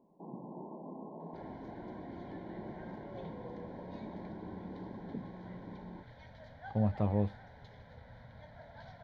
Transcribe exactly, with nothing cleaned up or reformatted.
¿Cómo estás vos?